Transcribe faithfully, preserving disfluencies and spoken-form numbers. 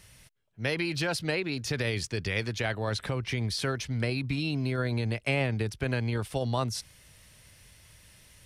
Maybe, just maybe, today's the day. The Jaguars coaching search may be nearing an end. It's been a near full month